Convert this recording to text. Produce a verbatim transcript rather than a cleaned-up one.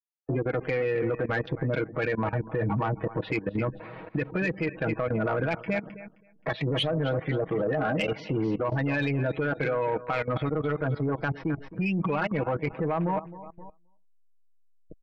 yo creo que lo que me ha hecho que me recupere más antes, lo más antes posible, ¿no? Después decirte, Antonio, la verdad es que casi dos años de legislatura ya, ¿eh? Eh, sí, dos años de legislatura, pero para nosotros creo que han sido casi cinco años, porque es que vamos